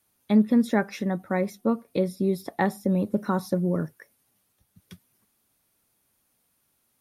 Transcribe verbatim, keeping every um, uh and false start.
In construction, a price book is used to estimate the cost of work.